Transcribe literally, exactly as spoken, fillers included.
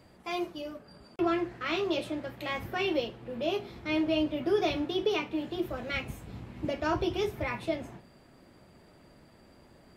Thank you. Everyone, I am Yashant of class five A. Today I am going to do the M T P activity for maths. The topic is fractions.